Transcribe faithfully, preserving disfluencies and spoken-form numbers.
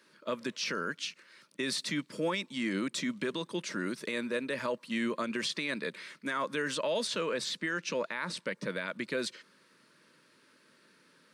of the church is to point you to biblical truth and then to help you understand it. Now, there's also a spiritual aspect to that, because